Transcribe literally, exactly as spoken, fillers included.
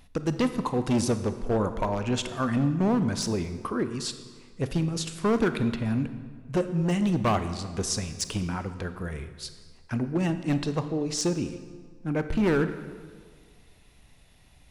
But the difficulties of the poor apologist are enormously increased if he must further contend that many bodies of the saints came out of their graves and went into the holy city and appeared